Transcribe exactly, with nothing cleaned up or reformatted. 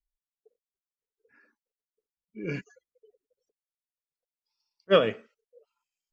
Really?